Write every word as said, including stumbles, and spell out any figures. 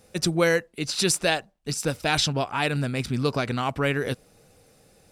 to wear it. It's just that it's the fashionable item that makes me look like an operator.